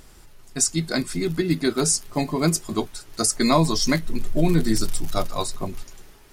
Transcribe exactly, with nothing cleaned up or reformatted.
Es gibt ein viel billigeres Konkurrenzprodukt, das genauso schmeckt und ohne diese Zutat auskommt.